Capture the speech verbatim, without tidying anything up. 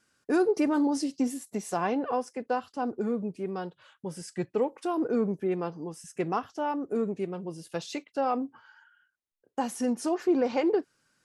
Irgendjemand muss sich dieses Design ausgedacht haben, irgendjemand muss es gedruckt haben, irgendjemand muss es gemacht haben, irgendjemand muss es verschickt haben. Das sind so viele Hände